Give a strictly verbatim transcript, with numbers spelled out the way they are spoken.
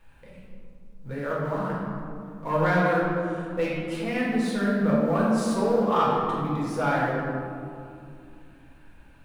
They are one, or rather, they can discern but one sole object to be desired,